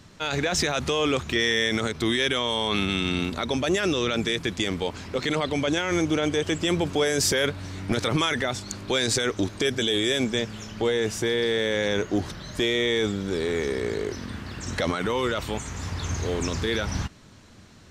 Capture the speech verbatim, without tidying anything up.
Gracias a todos los que nos estuvieron acompañando durante este tiempo. Los que nos acompañaron durante este tiempo pueden ser nuestras marcas, pueden ser usted televidente, puede ser usted eh, camarógrafo o notera.